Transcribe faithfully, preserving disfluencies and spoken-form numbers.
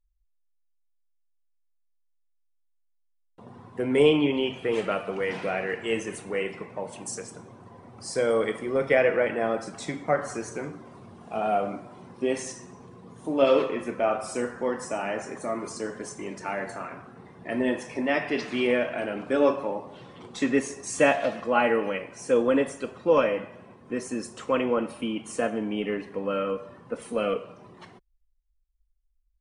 The main unique thing about the Wave Glider is its wave propulsion system. So if you look at it right now, it's a two-part system. Um, this float is about surfboard size. It's on the surface the entire time. And then it's connected via an umbilical to this set of glider wings. So when it's deployed, this is twenty-one feet, seven meters below the float.